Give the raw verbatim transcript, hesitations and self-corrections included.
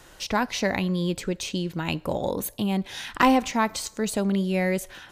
structure I need to achieve my goals. And I have tracked for so many years